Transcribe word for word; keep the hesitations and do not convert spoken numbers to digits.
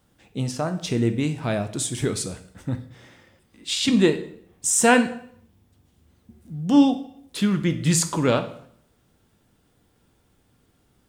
İnsan Çelebi hayatı sürüyorsa. Şimdi sen bu tür bir diskura